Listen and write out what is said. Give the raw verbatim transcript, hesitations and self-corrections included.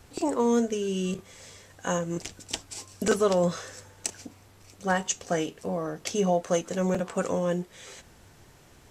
On the um, the little latch plate or keyhole plate that I'm going to put on